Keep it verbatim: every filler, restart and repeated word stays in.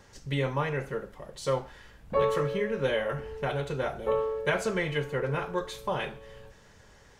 be a minor third apart. So like from here to there, that note to that note, that's a major third, and that works fine.